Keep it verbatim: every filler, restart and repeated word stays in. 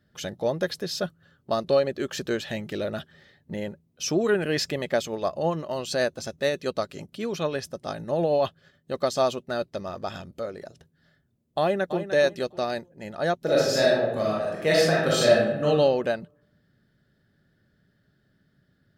sen kontekstissa, vaan toimit yksityishenkilönä, niin suurin riski, mikä sulla on, on se, että sä teet jotakin kiusallista tai noloa, joka saa sut näyttämään vähän pöljältä. Aina kun Aina teet kun... jotain, niin ajattele sen mukaan, että kestätkö sen nolouden